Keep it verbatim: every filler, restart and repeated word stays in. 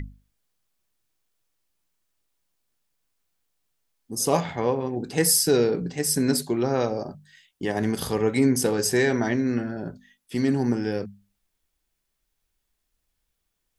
صح. اه وبتحس بتحس الناس كلها يعني متخرجين سواسية، مع ان في منهم اللي